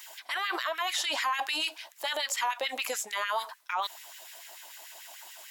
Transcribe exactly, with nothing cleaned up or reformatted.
And I'm, I'm actually happy that it's happened because now I'll